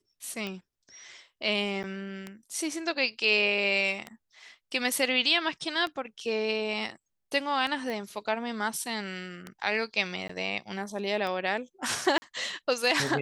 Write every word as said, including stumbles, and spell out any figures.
Sí. Em, sí, siento que, que, que me serviría más que nada porque tengo ganas de enfocarme más en algo que me dé una salida laboral. O sea, Ok,